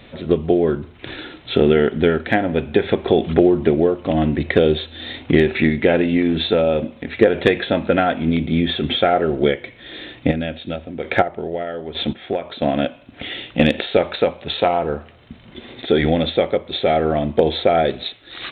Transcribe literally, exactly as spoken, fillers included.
to the board. So they're they're kind of a difficult board to work on, because if you got to use uh, if you got to take something out, you need to use some solder wick, and that's nothing but copper wire with some flux on it, and it sucks up the solder. So you want to suck up the solder on both sides.